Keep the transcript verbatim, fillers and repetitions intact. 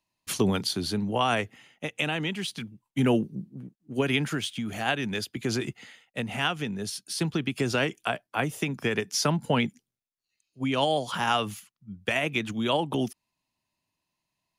influences and why. And, and I'm interested, you know, what interest you had in this because, it, and have in this simply because I, I, I think that at some point we all have baggage. We all go